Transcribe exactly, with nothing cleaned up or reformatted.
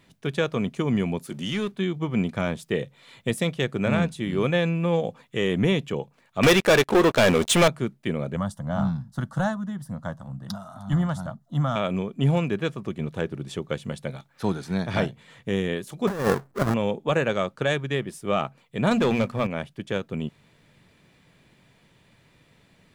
ヒットチャートに興味を持つ理由という部分に関して、えー、せんきゅうひゃくななじゅうよねんの、えー、名著アメリカレコード界の内幕っていうのが出ましたが、うん、それクライブ・デイビスが書いた本で読みました。今あの日本で出た時のタイトルで紹介しましたが、そうですね、はい、えー、そこであの我らがクライブ・デイビスはえなんで音楽ファンがヒットチャートに